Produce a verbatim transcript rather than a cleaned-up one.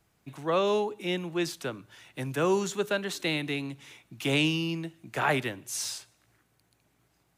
Grow in wisdom, and those with understanding gain guidance.